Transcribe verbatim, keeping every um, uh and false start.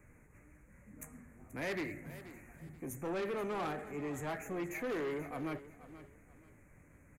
Maybe. Because believe it or not, it is actually true. I'm not